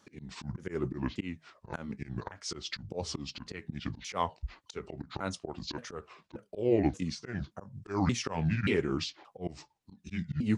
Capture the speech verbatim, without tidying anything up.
in food availability, um, in access to buses to take me to the shop, to public transport, et cetera. But all of these things are very strong indicators of you, you